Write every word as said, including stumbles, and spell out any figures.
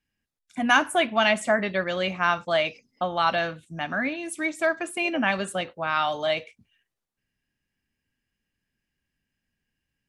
and that's like when I started to really have like a lot of memories resurfacing. And I was like, wow, like